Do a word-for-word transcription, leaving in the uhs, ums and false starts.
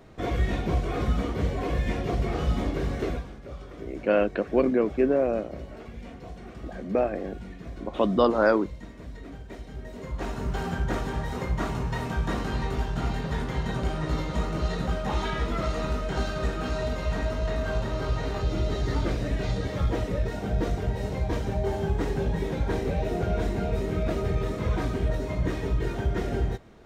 ك كفرجة وكده باحبها يعني، بافضّلها أوي.